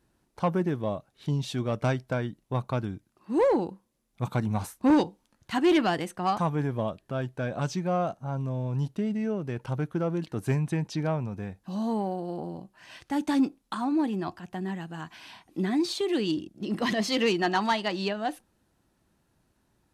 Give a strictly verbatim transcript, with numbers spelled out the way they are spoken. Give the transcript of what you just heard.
食べれば品種がだいたいわかる。おわかります。お食べればですか？食べればだいたい味があの似ているようで食べ比べると全然違うので。おだいたい青森の方ならば何種類、リンゴの種類の名前が言えます